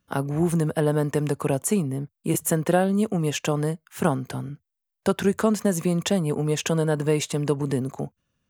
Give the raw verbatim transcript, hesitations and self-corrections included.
a głównym elementem dekoracyjnym jest centralnie umieszczony fronton. To trójkątne zwieńczenie umieszczone nad wejściem do budynku.